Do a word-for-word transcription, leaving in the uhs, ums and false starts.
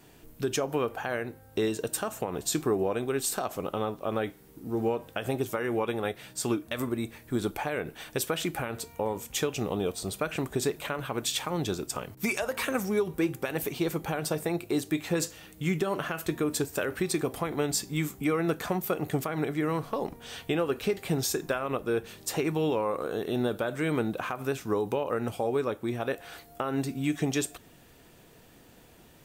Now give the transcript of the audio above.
The job of a parent is a tough one. It's super rewarding, but it's tough, and, and, I, and I reward. I think it's very rewarding, and I salute everybody who is a parent, especially parents of children on the autism spectrum, because it can have its challenges at times. The other kind of real big benefit here for parents, I think, is because you don't have to go to therapeutic appointments. You've, you're in the comfort and confinement of your own home. You know, the kid can sit down at the table or in their bedroom and have this robot, or in the hallway like we had it, and you can just